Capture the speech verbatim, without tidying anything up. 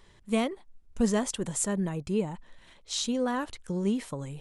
Then, possessed with a sudden idea, she laughed gleefully.